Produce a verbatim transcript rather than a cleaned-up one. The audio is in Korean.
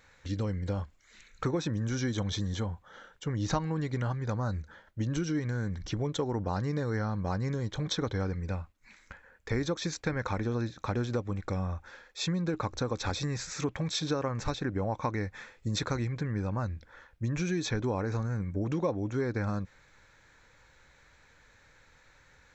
리더입니다. 그것이 민주주의 정신이죠. 좀 이상론이기는 합니다만 민주주의는 기본적으로 만인에 의한 만인의 통치가 돼야 됩니다. 대의적 시스템에 가려지, 가려지다 보니까 시민들 각자가 자신이 스스로 통치자라는 사실을 명확하게 인식하기 힘듭니다만 민주주의 제도 아래서는 모두가 모두에 대한